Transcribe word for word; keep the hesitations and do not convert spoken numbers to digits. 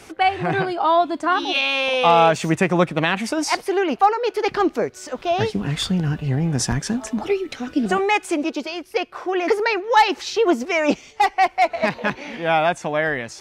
Bay literally all the time. Yes. Uh, should we take a look at the mattresses? Absolutely. Follow me to the comforts, okay? Are you actually not hearing this accent? What are you talking about? So medicine, did you say? It's the coolest. Because my wife, she was very... Yeah, that's hilarious.